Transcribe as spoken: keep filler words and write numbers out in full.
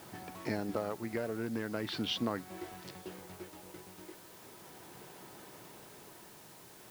and uh, we got it in there nice and snug.